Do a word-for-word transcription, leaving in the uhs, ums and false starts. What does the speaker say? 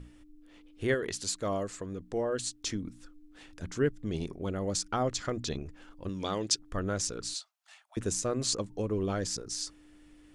Here is the scar from the boar's tooth that ripped me when I was out hunting on Mount Parnassus with the sons of Autolycus.